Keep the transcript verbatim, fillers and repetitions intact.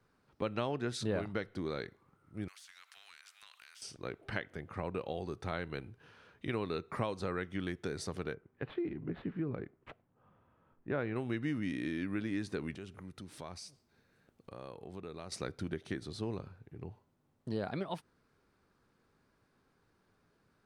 But now just yeah. going back to like, you know, Singapore is not as like packed and crowded all the time, and you know, the crowds are regulated and stuff like that. Actually, it makes me feel like, yeah, you know, maybe we it really is that we just grew too fast uh, over the last like two decades or so, lah, you know. Yeah, I mean, of